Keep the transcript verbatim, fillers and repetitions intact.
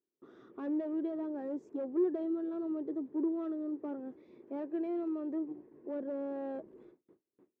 அந்த வீடியோ தான் गाइस. எவ்வளோ டைமண்ட்லாம் நம்ம கிட்ட புடுவானுங்கன்னு பாருங்கள். ஏற்கனவே நம்ம வந்து ஒரு